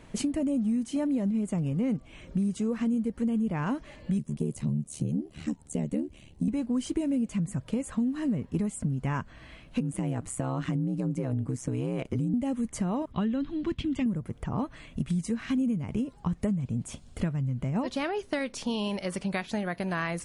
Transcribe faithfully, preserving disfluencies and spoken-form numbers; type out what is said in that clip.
워싱턴의 뉴지엄 연회장에는 미주 한인들뿐 아니라 미국의 정치인, 학자 등 이백오십여 명이 참석해 성황을 이뤘습니다. 행사에 앞서 한미경제연구소의 린다 부처 언론 홍보팀장으로부터 이 미주 한인의 날이 어떤 날인지 들어봤는데요. So January thirteenth is a congressionally recognized